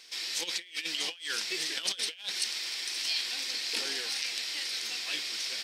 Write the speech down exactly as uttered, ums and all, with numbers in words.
Okay, then you want your helmet back? Or your life protect?